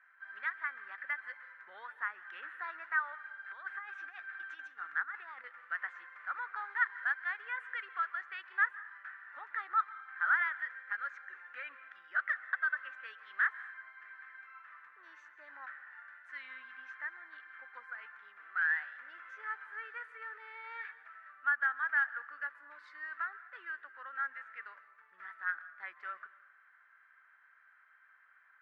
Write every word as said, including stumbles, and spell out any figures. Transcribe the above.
皆さんに役立つ防災・減災ネタを防災士で一児のママである私ともこんが分かりやすくリポートしていきます。今回も変わらず楽しく元気よくお届けしていきます。にしても梅雨入りしたのにここ最近毎日暑いですよね。まだまだろくがつの終盤っていうところなんですけど、皆さん体調